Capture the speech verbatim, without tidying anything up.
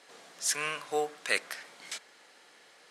승호백